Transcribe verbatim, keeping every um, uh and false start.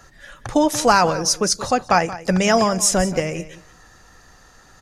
Paul Flowers was caught by the Mail on Sunday